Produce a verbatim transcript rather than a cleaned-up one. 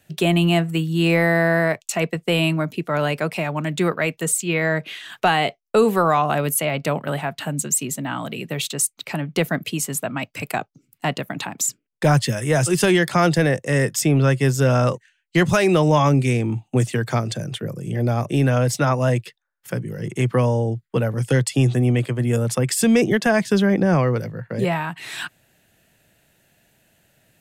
beginning of the year type of thing where people are like, okay, I want to do it right this year. But overall, I would say I don't really have tons of seasonality. There's just kind of different pieces that might pick up at different times. Gotcha. Yeah. So your content, it, it seems like is, uh, you're playing the long game with your content, really. You're not, you know, it's not like February, April, whatever, thirteenth, and you make a video that's like, submit your taxes right now or whatever, right? Yeah.